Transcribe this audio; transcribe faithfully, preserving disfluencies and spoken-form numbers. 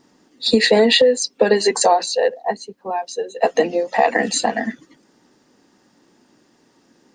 He finishes, but is exhausted, as he collapses at the New Pattern Center.